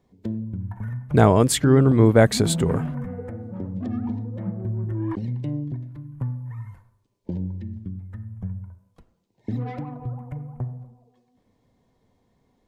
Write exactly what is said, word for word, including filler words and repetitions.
Now unscrew and remove access door.